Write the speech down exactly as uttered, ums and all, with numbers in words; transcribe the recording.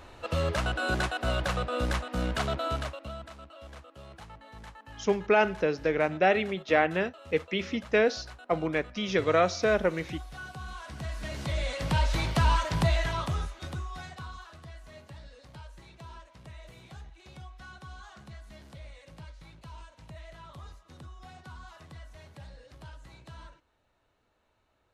Són plantes de grandària mitjana, epífites, amb una tija grossa ramificada.